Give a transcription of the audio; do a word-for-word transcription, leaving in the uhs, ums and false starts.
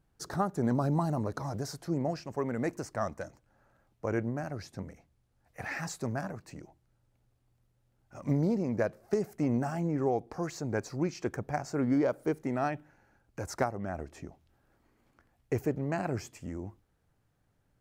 this content, in my mind, I'm like, oh, this is too emotional for me to make this content. But it matters to me. It has to matter to you. Uh, meeting that fifty-nine-year-old person that's reached the capacity you have fifty-nine, that's got to matter to you. If it matters to you,